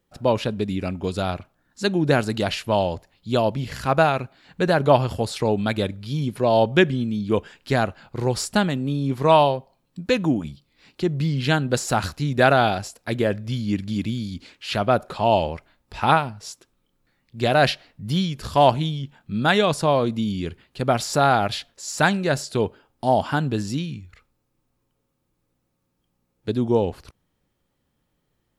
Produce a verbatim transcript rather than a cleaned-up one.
باشد به دیران گذر، ز گودرز گشواد یابی خبر. به درگاه خسرو مگر گیو را ببینی و گر رستم نیو را بگویی که بیژن به سختی در است. اگر دیرگیری شود کار پست، گرش دید خواهی میاسای دیر. که بر سرش سنگ است و آهن به زیر. بدو گفت